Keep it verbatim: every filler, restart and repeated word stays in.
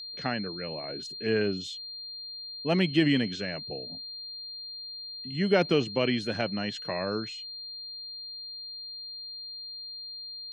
kind of realized is, let me give you an example. You got those buddies that have nice cars.